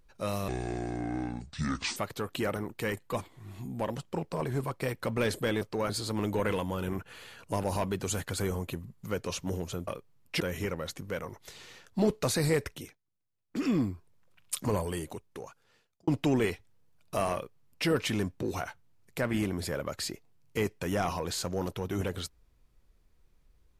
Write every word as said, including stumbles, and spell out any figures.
uh, X-Factor Kiaren keikka, varmasti brutaali hyvä keikka, Blaze Bayley tuensa semmoinen gorillamainen lavahabitus, ehkä se johonkin vetos muhun, sen ei hirveästi vedon. Mutta se hetki, me ollaan liikuttua, kun tuli uh, Churchillin puhe, kävi ilmiselväksi, että jäähallissa vuonna tuhatyhdeksänsataa